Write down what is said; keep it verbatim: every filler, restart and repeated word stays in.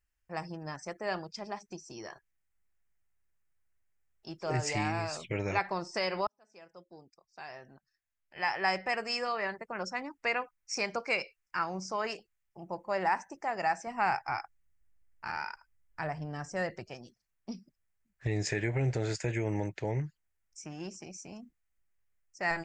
La gimnasia te da mucha elasticidad y Eh, Sí, todavía es verdad. la conservo hasta cierto punto. O sea, no- la, la he perdido obviamente con los años, pero siento que aún soy un poco elástica gracias a, a, a, a la gimnasia de pequeñita. En serio, pero entonces te ayudó un montón. Sí, sí, sí. O sea,